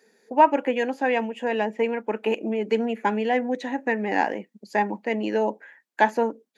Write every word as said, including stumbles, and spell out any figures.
Upa, porque yo no sabía mucho del Alzheimer, porque mi de mi familia hay muchas enfermedades, o sea, hemos tenido casos